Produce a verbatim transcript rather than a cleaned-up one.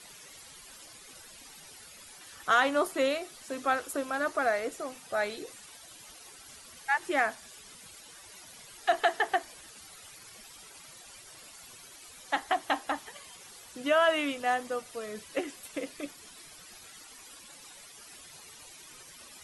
Ay, no sé. Soy, pa- soy mala para eso. País. Francia. Yo adivinando, pues, este.